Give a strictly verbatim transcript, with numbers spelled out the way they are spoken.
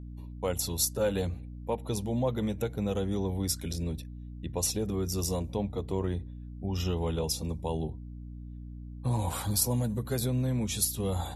Пальцы устали, папка с бумагами так и норовила выскользнуть и последовать за зонтом, который уже валялся на полу. Ох, не сломать бы казенное имущество.